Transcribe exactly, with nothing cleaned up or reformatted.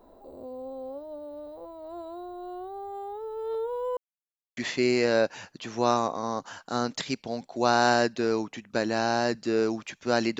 Tu fais, euh, tu vois, un, un trip en quad euh, où tu te balades, euh, où tu peux aller